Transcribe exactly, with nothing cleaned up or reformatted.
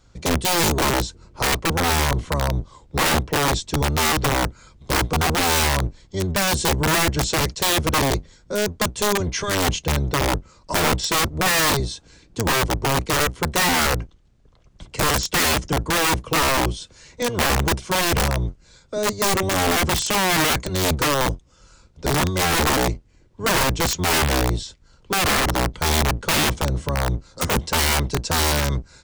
you can do is hop around from one place to another, bumping around in busy religious activity, uh, but too entrenched in their own set ways to ever break out for God, cast off their grave clothes, and run with freedom, uh, yet alone ever soar like an eagle. They are merely religious mummies, let out of their painted coffin from time to time,